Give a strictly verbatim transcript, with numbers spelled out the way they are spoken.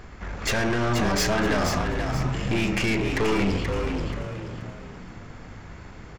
Chana masala, E K Puri.